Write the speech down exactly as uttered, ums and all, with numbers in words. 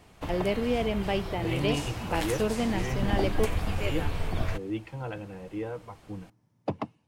Alderdiaren baitan ere Batzorde Nazionaleko kide da. Se dedican a la ganadería vacuna.